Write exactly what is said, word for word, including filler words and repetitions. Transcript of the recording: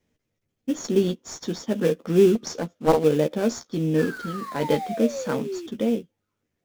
This leads to several groups of vowel letters denoting identical sounds today.